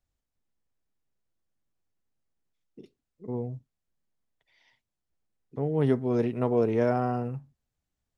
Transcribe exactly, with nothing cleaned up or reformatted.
Uh, no, yo podría, no podría.